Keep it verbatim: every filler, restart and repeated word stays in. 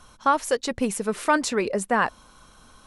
Half such a piece of effrontery as that